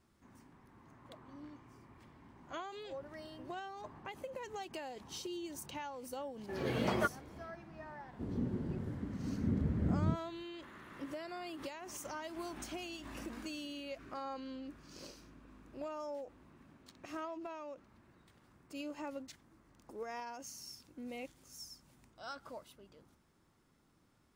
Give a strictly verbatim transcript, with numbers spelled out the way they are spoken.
Um, Ordering. Well, I think I'd like a cheese calzone, please. I'm sorry, we are out of cheese. Um, then I guess I will take the, um, well, how about, do you have a grass mix? Uh, of course we do.